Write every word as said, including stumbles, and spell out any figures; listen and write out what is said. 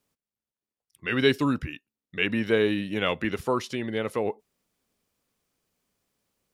Maybe they three-peat. Maybe they, you know, be the first team in the N F L